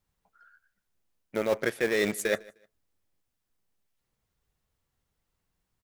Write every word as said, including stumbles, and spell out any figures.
Non ho preferenze.